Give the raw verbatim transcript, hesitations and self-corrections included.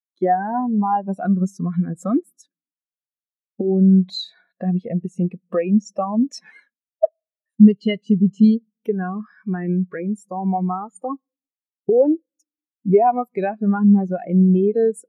ja, mal was anderes zu machen als sonst. Und da habe ich ein bisschen gebrainstormt. Mit ChatGPT. Genau, mein Brainstormer Master. Und wir haben uns gedacht, wir machen mal so ein Mädels